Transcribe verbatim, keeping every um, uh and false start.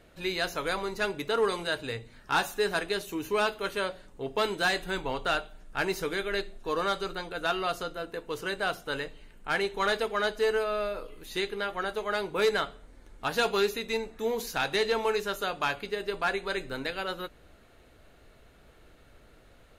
ह्या सगळ्या मनशांक भितर उडोवंक जाय आसले. आज ते सारखे सुळसुळाट कशे ओपन जाय थंय भोंवतात आनी सगळे कडेन कोरोना जर तांकां जाल्लो आसत जाल्यार ते पसरयता आसतले आनी कोणाच्या कोणाचेर शेक ना, कोणाचो कोणाक भंय ना. अशा परिस्थितीन तूं सादे जे मनीस आसा, बाकीचे जे बारीक बारीक धंदेकार आसात